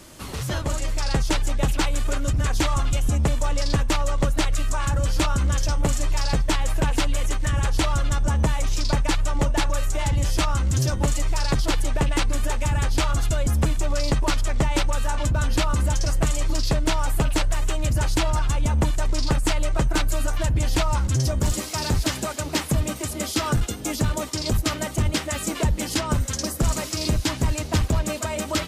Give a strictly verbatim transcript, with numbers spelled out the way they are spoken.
Все будет хорошо, тебя свои пырнут ножом. Если ты болен на голову, значит вооружен. Наша музыка рождает, сразу лезет на рожон. Обладающий богатством, удовольствия лишен. Все будет хорошо, тебя найдут за гаражом. Что испытывает бомж, когда его зовут бомжом? Завтра станет лучше, но солнце так и не взошло. А я будто бы в Марселе под французов на Пежо. Все будет хорошо, в строгом костюме ты смешон. Пижаму перед сном натянет на себя пижон. Мы снова перепутали тампон и боевой